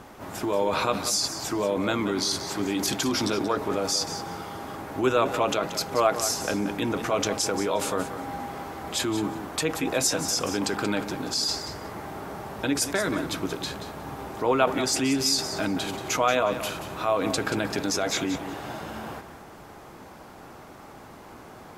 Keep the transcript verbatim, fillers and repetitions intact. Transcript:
through our hubs, through our members, through the institutions that work with us, with our projects, products and in the projects that we offer, to take the essence of interconnectedness and experiment with it. Roll up your sleeves and try out how interconnectedness actually